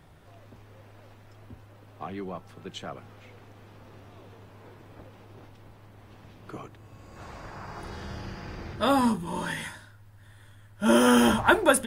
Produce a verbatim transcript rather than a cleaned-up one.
Are you up for the challenge? Good. Oh boy. Uh, I'm must be